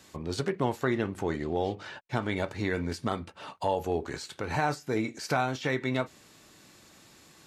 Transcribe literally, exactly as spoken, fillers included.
There's a bit more freedom for you all coming up here in this month of August. But how's the stars shaping up?